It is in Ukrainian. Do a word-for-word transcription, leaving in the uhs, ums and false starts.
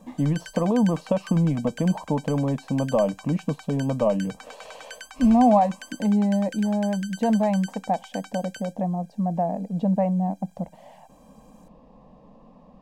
і відстрелив би все, що міг би тим, хто отримує цю медаль, включно з цією медаллю. Ну ось, і, і Джон Вейн – це перший актор, який отримав цю медаль. Джон Вейн не актор.